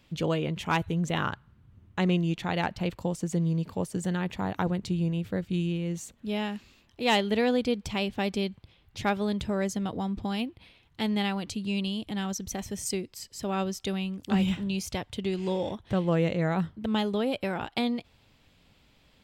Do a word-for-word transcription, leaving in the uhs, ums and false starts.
joy and try things out. I mean, you tried out TAFE courses and uni courses, and I tried, I went to uni for a few years. Yeah. Yeah, I literally did TAFE. I did travel and tourism at one point, and then I went to uni and I was obsessed with Suits. So I was doing like oh, yeah. New Step to do law. The lawyer era. The, my lawyer era. And